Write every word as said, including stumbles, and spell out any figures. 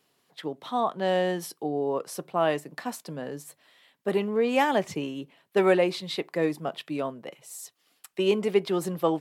actual partners or suppliers and customers. But in reality, the relationship goes much beyond this. The individuals involved